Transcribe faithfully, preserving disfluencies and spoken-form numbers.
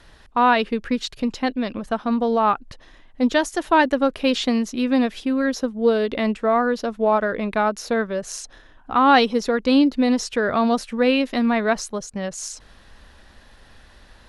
I, who preached contentment with a humble lot, and justified the vocations even of hewers of wood and drawers of water in God's service, I, his ordained minister, almost rave in my restlessness.